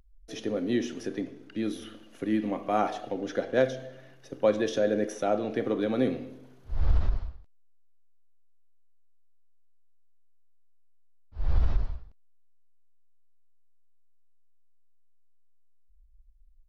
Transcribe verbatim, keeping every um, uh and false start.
Sistema misto, você tem piso frio numa parte com alguns carpetes, você pode deixar ele anexado, não tem problema nenhum.